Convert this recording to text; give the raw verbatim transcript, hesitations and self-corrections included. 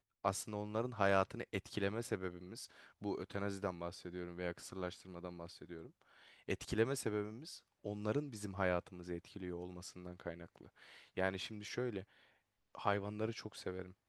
aslında onların hayatını etkileme sebebimiz, bu ötenaziden bahsediyorum veya kısırlaştırmadan bahsediyorum. Etkileme sebebimiz onların bizim hayatımızı etkiliyor olmasından kaynaklı. Yani şimdi şöyle, hayvanları çok severim.